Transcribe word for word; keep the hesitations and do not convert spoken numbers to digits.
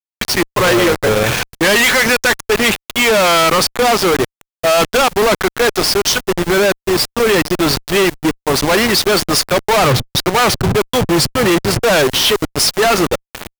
проехали. И они как-то так налегке рассказывали. А, да, была какая-то совершенно невероятная история. Один из дней мне позвонили, связано с Хабаровском. С Хабаровском у меня добрая история, я не знаю, с чем это связано.